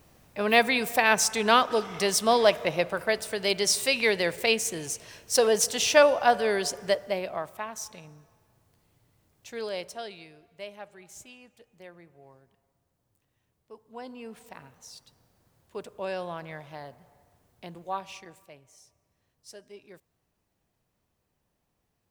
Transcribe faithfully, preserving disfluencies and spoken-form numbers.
And whenever you fast, do not look dismal like the hypocrites, for they disfigure their faces so as to show others that they are fasting. Truly, I tell you, they have received their reward. But when you fast, put oil on your head and wash your face so that your